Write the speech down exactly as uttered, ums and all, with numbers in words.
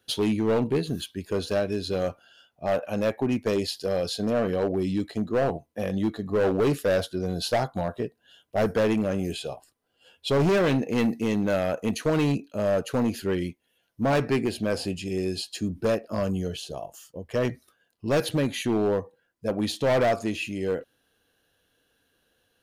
your own business, because that is a, a an equity-based uh, scenario where you can grow, and you could grow way faster than the stock market by betting on yourself. So here in in in uh, in twenty twenty-three, my biggest message is to bet on yourself. Okay, let's make sure that we start out this year